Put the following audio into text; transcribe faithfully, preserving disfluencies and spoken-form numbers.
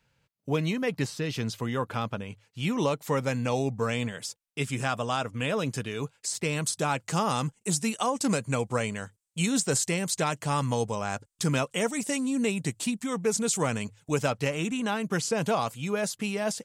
When you make decisions for your company, you look for the no-brainers. If you have a lot of mailing to do, Stamps dot com is the ultimate no-brainer. Use the Stamps dot com mobile app to mail everything you need to keep your business running with up to eighty-nine percent off U S P S